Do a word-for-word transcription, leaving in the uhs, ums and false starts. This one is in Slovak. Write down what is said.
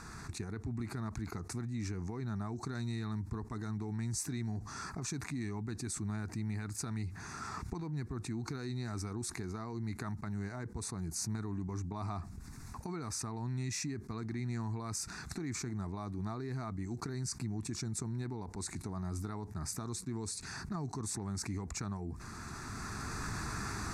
Republika napríklad tvrdí, že vojna na Ukrajine je len propagandou mainstreamu a všetky jej obete sú najatými hercami. Podobne proti Ukrajine a za ruské záujmy kampaňuje aj poslanec Smeru Ľuboš Blaha. Oveľa salónnejší je Pellegriniho hlas, ktorý však na vládu nalieha, aby ukrajinským utečencom nebola poskytovaná zdravotná starostlivosť na úkor slovenských občanov.